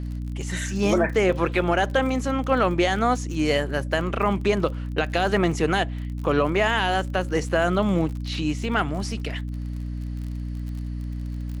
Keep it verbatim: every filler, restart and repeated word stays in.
¿Qué se siente? Porque Morata también son colombianos y la están rompiendo. Lo acabas de mencionar. Colombia está, está dando muchísima música.